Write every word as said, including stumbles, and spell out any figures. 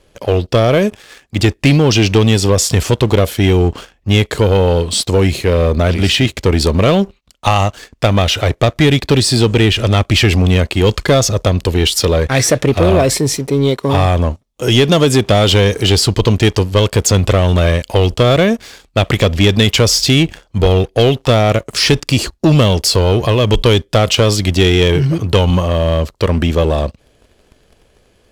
oltáre, kde ty môžeš doniesť vlastne fotografiu niekoho z tvojich najbližších, ktorý zomrel. A tam máš aj papiery, ktorý si zobrieš a napíšeš mu nejaký odkaz a tam to vieš celé. Aj sa pripojil, aj si ty niekoho. Áno. Jedna vec je tá, že, že sú potom tieto veľké centrálne oltáre. Napríklad v jednej časti bol oltár všetkých umelcov, alebo to je tá časť, kde je mm-hmm. dom, v ktorom bývala